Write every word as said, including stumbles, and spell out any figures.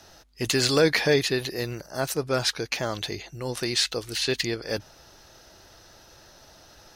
It is located in Athabasca County, northeast of the city of Edmond.